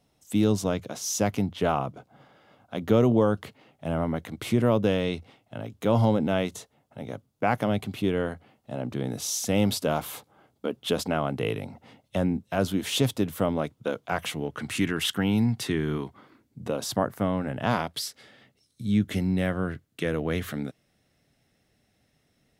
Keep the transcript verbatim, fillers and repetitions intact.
feels like a second job. I go to work and I'm on my computer all day, and I go home at night and I get back on my computer and I'm doing the same stuff, but just now on dating. And as we've shifted from like the actual computer screen to the smartphone and apps, you can never get away from the